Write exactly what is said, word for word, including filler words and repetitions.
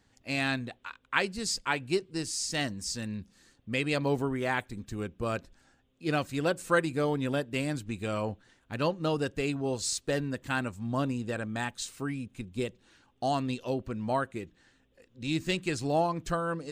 And I just, I get this sense, and maybe I'm overreacting to it, but, you know, if you let Freddie go and you let Dansby go, I don't know that they will spend the kind of money that a Max Fried could get on the open market. Do you think is long-term